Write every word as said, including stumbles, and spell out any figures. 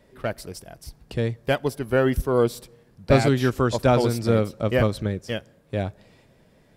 Craigslist ads. Okay. That was the very first. Those were your first of dozens Postmates. of, of yeah. Postmates. Yeah. Yeah.